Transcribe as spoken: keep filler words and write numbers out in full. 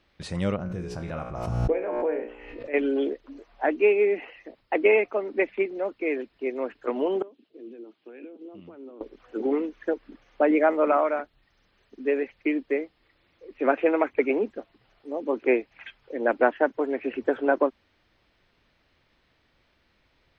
el señor antes de salir a la plaza. Bueno, pues el, hay que hay que decir, ¿no?, que, que nuestro mundo, el de los toreros, ¿no?, mm. cuando según se va llegando la hora de vestirte, se va haciendo más pequeñito, ¿no? Porque en la plaza pues necesitas una